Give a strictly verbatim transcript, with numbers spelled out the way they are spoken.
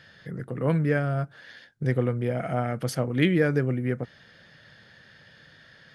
de Colombia, de Colombia a, pues, a Bolivia, de Bolivia pa-